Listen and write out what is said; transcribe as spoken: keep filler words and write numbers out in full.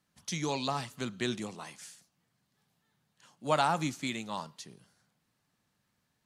to your life will build your life. What are we feeding on to?